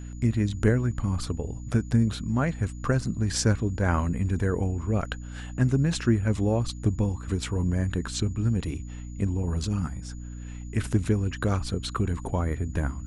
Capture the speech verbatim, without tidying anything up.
it is barely possible that things might have presently settled down into their old rut, and the mystery have lost the bulk of its romantic sublimity in Laura's eyes, if the village gossips could have quieted down.